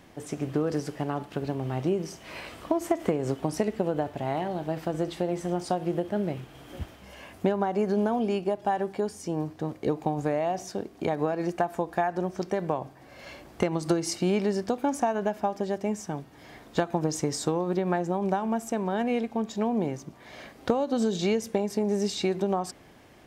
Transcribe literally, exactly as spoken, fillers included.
As seguidoras do canal do programa Maridos, com certeza o conselho que eu vou dar para ela vai fazer diferença na sua vida também. Meu marido não liga para o que eu sinto, eu converso e agora ele está focado no futebol. Temos dois filhos e estou cansada da falta de atenção. Já conversei sobre, mas não dá uma semana e ele continua o mesmo. Todos os dias penso em desistir do nosso...